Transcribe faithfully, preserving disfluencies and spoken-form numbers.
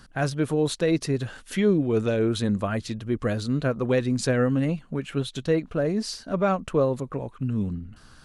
As before stated, few were those invited to be present at the wedding ceremony, which was to take place about twelve o'clock noon.